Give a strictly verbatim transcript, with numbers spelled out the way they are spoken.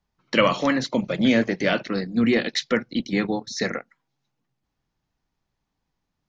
Trabajó en las compañías de teatro de Nuria Espert y Diego Serrano.